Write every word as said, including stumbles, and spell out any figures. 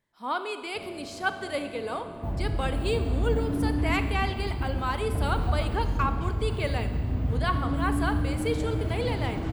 हम ई देखि निःशब्द रहि गेलहुँ जे बड़ही मूल रूपसँ तय कयल गेल अलमारीसँ पैघक आपूर्ति केलनि मुदा हमरासँ बेसी शुल्क नहि लेलनि।